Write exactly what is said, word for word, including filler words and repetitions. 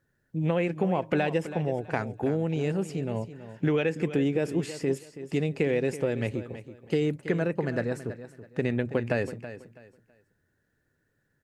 No ir como a playas como Cancún y eso, sino lugares que tú digas, uff, tienen que ver esto de México. ¿Qué, qué me recomendarías tú, teniendo en cuenta eso?